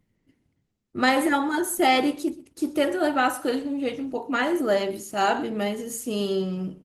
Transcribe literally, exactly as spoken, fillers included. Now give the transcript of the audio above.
Mas é uma série que, que tenta levar as coisas de um jeito um pouco mais leve, sabe? Mas assim.